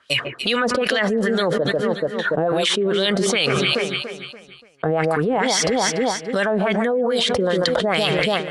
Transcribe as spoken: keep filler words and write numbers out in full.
You must take lessons in Norfolk. I wish you would learn to sing. I acquiesced, but I had no wish to learn to play.